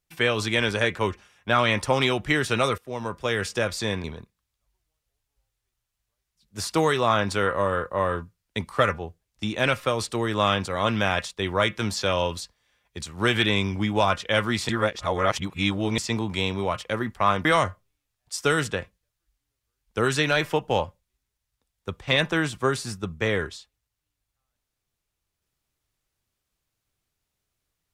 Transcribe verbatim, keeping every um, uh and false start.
fails again as a head coach. Now Antonio Pierce, another former player, steps in. Even the storylines are, are are incredible. The N F L storylines are unmatched. They write themselves. It's riveting. We watch every single single game. We watch every prime. We are. It's Thursday. Thursday night football. The Panthers versus the Bears.